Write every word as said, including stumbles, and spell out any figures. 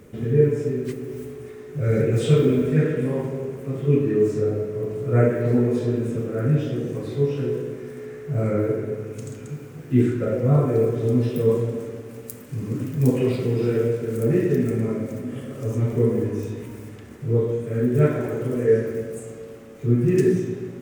Конференции. И особенно тех, кто потрудился. Вот, ради того мы сегодня собрались, чтобы послушать э, их доклады, потому что ну, то, что уже предварительно мы ознакомились, вот ребята, которые трудились,